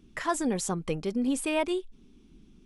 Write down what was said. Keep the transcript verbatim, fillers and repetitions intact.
cousin or something, didn't he say, Eddie?